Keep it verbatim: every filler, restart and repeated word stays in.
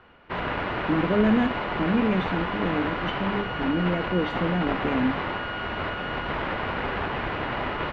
Margolanak familia santua erakusten du familiako eszena batean.